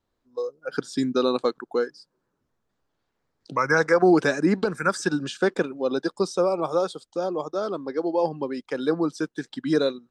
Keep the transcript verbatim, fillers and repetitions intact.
اخر سين ده اللي انا فاكره كويس. بعدها جابوا تقريبا في نفس مش فاكر ولا دي قصه بقى لوحدها شفتها لوحدها، لما جابوا بقى هم بيكلموا الست الكبيره